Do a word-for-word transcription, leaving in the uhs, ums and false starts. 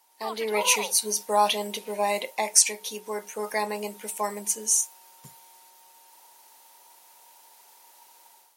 Andy Richards was brought in to provide extra keyboard programming and performances.